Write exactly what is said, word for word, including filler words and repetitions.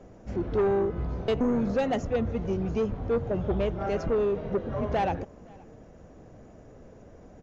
photo. Pour un aspect un peu dénudé peut compromettre peut-être beaucoup plus tard la